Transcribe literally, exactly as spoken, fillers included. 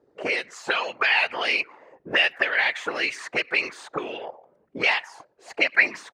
kids so badly that they're actually skipping school. Yes, skipping school.